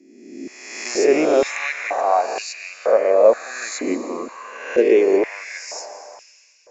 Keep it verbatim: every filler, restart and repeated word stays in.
City Podcast. The Daily